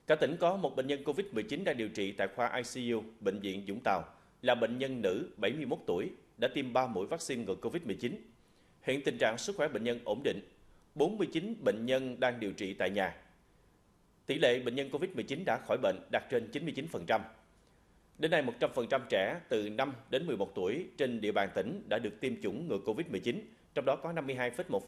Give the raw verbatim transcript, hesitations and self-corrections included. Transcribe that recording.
Cả tỉnh có một bệnh nhân Covid mười chín đang điều trị tại khoa I C U Bệnh viện Vũng Tàu, là bệnh nhân nữ bảy mươi mốt tuổi, đã tiêm ba mũi vaccine ngừa Covid mười chín. Hiện tình trạng sức khỏe bệnh nhân ổn định, bốn mươi chín bệnh nhân đang điều trị tại nhà. Tỷ lệ bệnh nhân Covid mười chín đã khỏi bệnh đạt trên chín mươi chín phần trăm. Đến nay, một trăm phần trăm trẻ từ năm đến mười một tuổi trên địa bàn tỉnh đã được tiêm chủng ngừa Covid mười chín, trong đó có năm mươi hai phẩy một